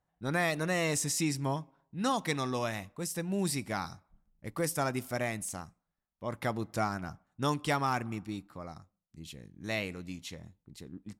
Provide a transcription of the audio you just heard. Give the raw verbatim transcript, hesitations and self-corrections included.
Non è, non è sessismo? No che non lo è, questa è musica. E questa è la differenza. Porca puttana. Non chiamarmi piccola. Dice, lei lo dice. dice il